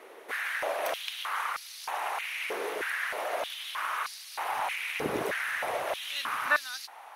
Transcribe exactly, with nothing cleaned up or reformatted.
They're not.